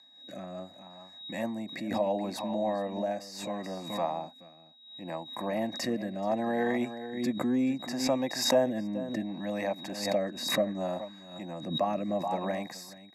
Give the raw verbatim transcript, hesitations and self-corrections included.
Uh, Manly P. Hall was more or less sort of, uh, you know, granted an honorary degree to some extent and didn't really have to start from the, you know, the bottom of the ranks